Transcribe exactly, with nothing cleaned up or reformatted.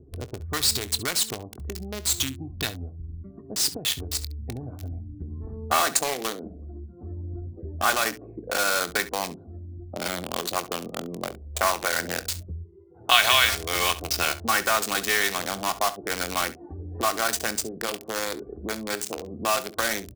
that the First States restaurant is med student Daniel, a specialist in anatomy. I like tall women. I like uh, big blonde. Um, I always have them, and like childbearing hips. Hi, hi, we're welcome, sir. My dad's Nigerian, like I'm half African, and like black guys tend to go for women with sort of larger brains.